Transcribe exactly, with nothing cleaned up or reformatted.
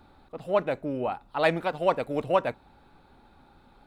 ก็โทษแต่กูอะอะไรมึงก็โทษแต่กูโทษแต่